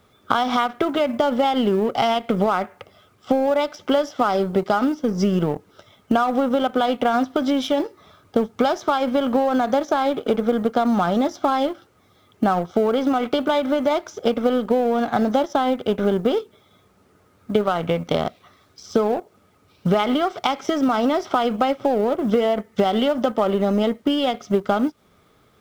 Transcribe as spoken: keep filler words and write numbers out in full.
I have to get the value at what four x plus five becomes zero. Now we will apply transposition. So plus five will go another side, it will become minus five. Now four is multiplied with x, it will go on another side, it will be divided there. So value of x is minus five by four, where value of the polynomial px becomes